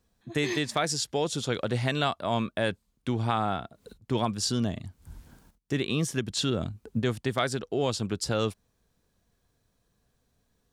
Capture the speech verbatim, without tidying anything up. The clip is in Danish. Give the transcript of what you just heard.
Det, det er faktisk et sportsudtryk, og det handler om, at du har du ramt ved siden af. Det er det eneste, det betyder. Det er, det er faktisk et ord, som blev taget